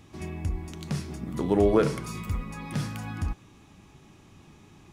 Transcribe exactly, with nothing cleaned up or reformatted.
The little lip.